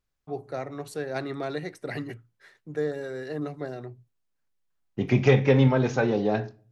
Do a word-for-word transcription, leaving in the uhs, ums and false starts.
buscar, no sé, animales extraños de, de- en los médanos. ¿Y qué, qué, qué animales hay allá?